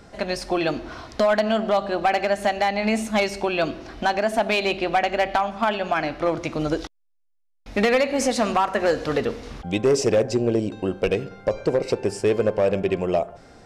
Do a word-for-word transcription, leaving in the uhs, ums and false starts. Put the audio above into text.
Secondary സ്കൂളിലും Thodannur block Vadakara saint Antony's ഹൈസ്കൂളിലും നഗരസഭയിലേക്ക് Vadakara town ഹാളിലുമാണ് പ്രവർത്തിക്കുന്നത്. ഇടവേളയ്ക്ക് ശേഷം വാർത്തകൾ തുടരും. വിദേശ രാജ്യങ്ങളിൽ ഉൾപ്പെടെ പത്ത് വർഷത്തെ സേവന പാരമ്പര്യമുള്ള